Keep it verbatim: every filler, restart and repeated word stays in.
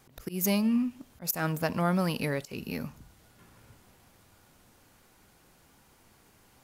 pleasing or sounds that normally irritate you.